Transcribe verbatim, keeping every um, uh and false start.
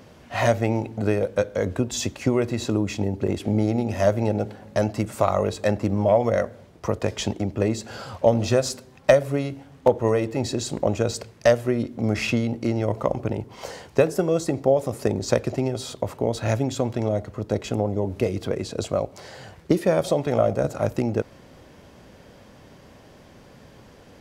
Having the, a, a good security solution in place, meaning having an antivirus, anti-malware protection in place on just every operating system, on just every machine in your company. That's the most important thing. Second thing is, of course, having something like a protection on your gateways as well. If you have something like that, I think that